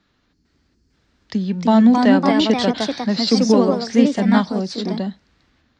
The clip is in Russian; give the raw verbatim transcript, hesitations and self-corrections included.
Ты ебанутая вообще-то на всю голову. Слезь нахуй отсюда.